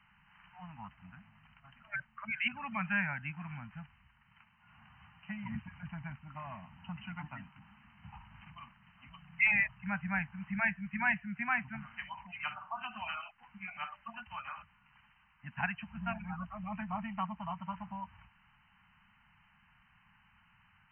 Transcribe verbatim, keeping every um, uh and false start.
오는 것 같은데? 거기 리그룹만 쳐요. 리그룹만 쳐. 케이에스에스에스가 천칠백 단위. 예, 디마 디마 있음, 디마 있음, 디마 있음, 디마 있음. 약간 터져서 와요. 약간 터져서 와요. 얘 다리 초크 싸움. 나한테 나한테 다 썼어, 나한테 다 썼어.